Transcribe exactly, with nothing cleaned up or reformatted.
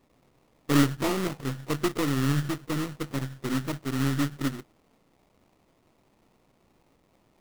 El estado macroscópico de un sistema se caracteriza por una distribución